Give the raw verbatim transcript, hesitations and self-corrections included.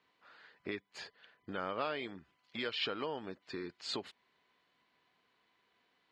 את נהריים, אי השלום, את צוף